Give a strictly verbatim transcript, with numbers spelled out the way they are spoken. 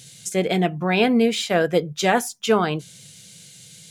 in a brand new show that just joined.